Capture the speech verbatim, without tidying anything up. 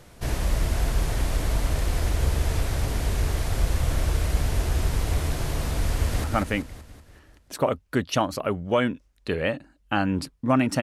I kind of think there's quite a good chance that I won't do it, and running ten